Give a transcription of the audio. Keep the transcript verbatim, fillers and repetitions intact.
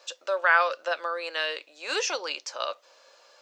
the route that Marina usually took.